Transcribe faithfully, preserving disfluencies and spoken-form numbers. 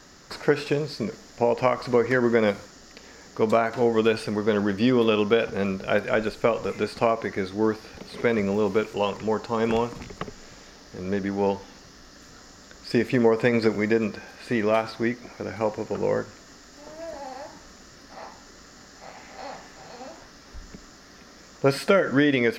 Christians, and Paul talks about here. We're going to go back over this and we're going to review a little bit, and I, I just felt that this topic is worth spending a little bit long, more time on, and maybe we'll see a few more things that we didn't see last week with the help of the Lord. Let's start reading. It's